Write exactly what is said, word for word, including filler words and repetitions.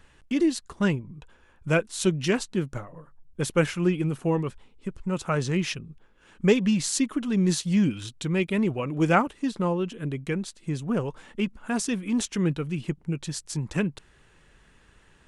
It is claimed that suggestive power, especially in the form of hypnotization, may be secretly misused to make anyone, without his knowledge and against his will, a passive instrument of the hypnotist's intent.